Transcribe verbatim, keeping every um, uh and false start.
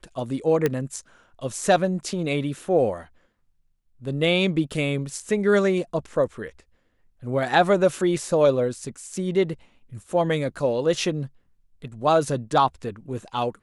of the Ordinance of seventeen eighty-four. The name became singularly appropriate, and wherever the Free Soilers succeeded in forming a coalition, it was adopted without